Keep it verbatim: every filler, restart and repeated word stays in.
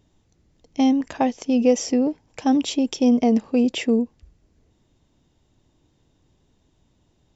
M Karthigesu Kum Chee Kin and Hoey Choo